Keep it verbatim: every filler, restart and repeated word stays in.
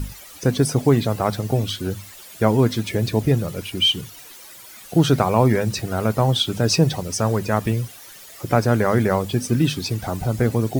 在这次会议上达成共识，要遏制全球变暖的趋势。故事打捞员请来了当时在现场的三位嘉宾，和大家聊一聊这次历史性谈判背后的故